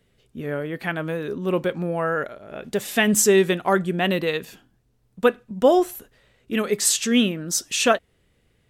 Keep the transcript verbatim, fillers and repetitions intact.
you know, you're kind of a little bit more uh, defensive and argumentative. But both, you know, extremes shut